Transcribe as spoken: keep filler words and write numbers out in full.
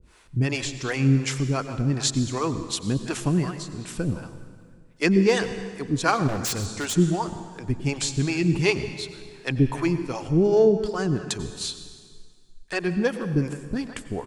Many strange, forgotten dynasties rose, met defiance, and fell. In the end, it was our ancestors who won and became Simian kings, and bequeathed the whole planet to us, and have never been thanked for